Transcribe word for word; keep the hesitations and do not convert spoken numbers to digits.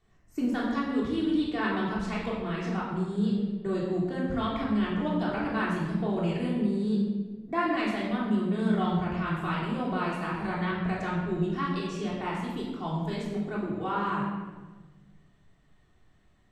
สิ่งสำคัญอยู่ที่วิธีการบังคับใช้กฎหมายฉบับนี้โดย Google พร้อมทำงานร่วมกับรัฐบาลสิงคโปร์ในเรื่องนี้ด้านนายไซมอน มิลเนอร์รองประธานฝ่ายนโยบายสาธารณะประจำภูมิภาคเอเชียแปซิฟิกของ Facebook ระบุว่า